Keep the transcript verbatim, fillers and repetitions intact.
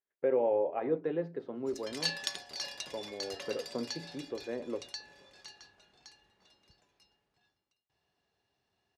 Pero hay hoteles que son muy buenos, como, pero son chiquitos, ¿eh? Los,